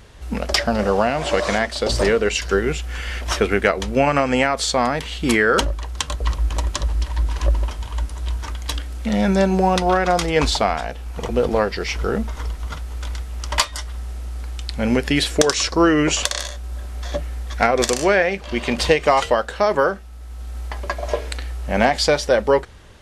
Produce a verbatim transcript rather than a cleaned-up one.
I'm going to turn it around so I can access the other screws, because we've got one on the outside here and then one right on the inside, a little bit larger screw. And with these four screws out of the way, we can take off our cover and access that broken